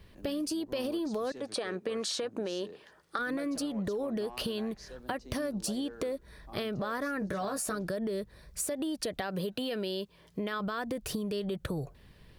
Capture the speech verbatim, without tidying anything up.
पंहिंजी पहिरीं world championship में आनंद जी डोड खेनि अठ जीत ऐं ॿारहं ड्रॉ सां गॾु सॼी चटाभेटीअ में नाबाद थींदे ॾिठो।